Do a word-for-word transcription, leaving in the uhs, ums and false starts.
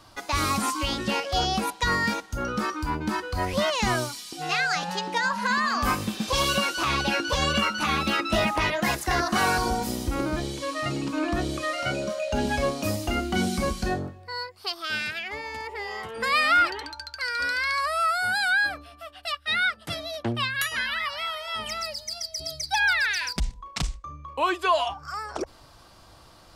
The stranger is gone. Phew! Now I can go home. Pitter patter, pitter patter, pitter patter, let's go home. Oi da!